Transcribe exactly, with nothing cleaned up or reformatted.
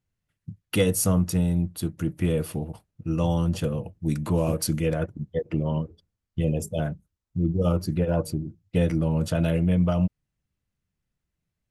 get something to prepare for lunch, or we go out together to get lunch. You understand? We go out together to get lunch. And I remember